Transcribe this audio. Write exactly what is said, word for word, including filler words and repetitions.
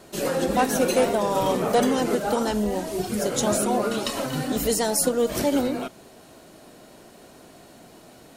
Je crois que c'était dans Donne-moi un peu de ton amour. Cette chanson, oui. Il faisait un solo très long.